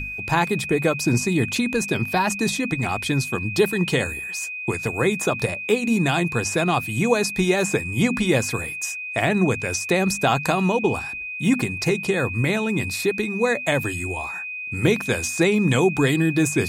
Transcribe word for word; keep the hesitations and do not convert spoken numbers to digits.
Package pickups and see your cheapest and fastest shipping options from different carriers, with rates up to eighty-nine percent off U S P S and U P S rates. And with the Stamps dot com mobile app, you can take care of mailing and shipping wherever you are. Make the same no-brainer decision